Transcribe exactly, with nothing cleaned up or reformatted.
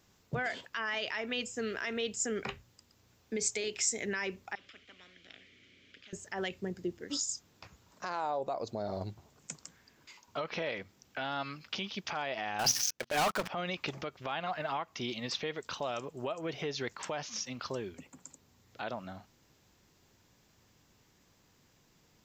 where I I made some I made some mistakes and I I put them on there because I like my bloopers. Ow, that was my arm. Okay. Um, Kinky Pie asks, if Al Capone could book Vinyl and Octi in his favorite club, what would his requests include? I don't know.